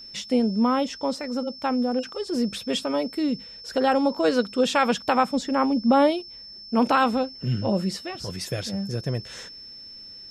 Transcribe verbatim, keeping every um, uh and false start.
estende mais, consegues adaptar melhor as coisas e percebes também que, se calhar, uma coisa que tu achavas que estava a funcionar muito bem, não estava, uhum. ou vice-versa. Ou vice-versa, é. Exatamente.